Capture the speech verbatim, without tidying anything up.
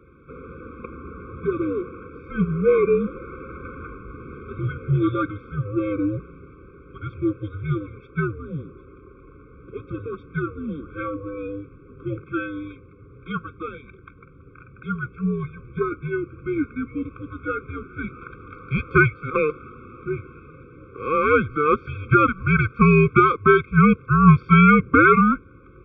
Pero, Silverado, I know you probably like a Silverado, but this motherfucker here on steroids. I'm talking about steroids, heroin, cocaine, everything. Every drug you goddamn imagine, that motherfucker goddamn takes. He takes it, huh? Hey. Alright, now I see you got a mini tub out back here, fuel cell, battery.